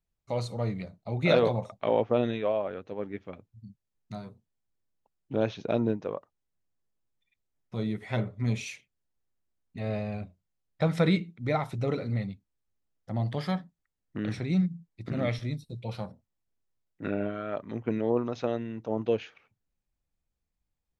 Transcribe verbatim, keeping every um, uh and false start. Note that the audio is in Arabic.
خلاص قريب يعني، او جه ايوه، يعتبر. هو فعلا ي- اه يعتبر جه فعلا. ايوه. ماشي، اسألني انت بقى. طيب حلو ماشي. آه. كم فريق بيلعب في الدوري الالماني؟ تمنتاشر، مم. عشرين، مم. اتنين وعشرين، ستاشر؟ آه ممكن نقول مثلا تمنتاشر.